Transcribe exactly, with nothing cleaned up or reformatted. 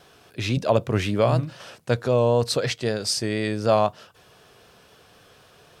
žít, ale prožívat. Mm. Tak uh, co ještě si za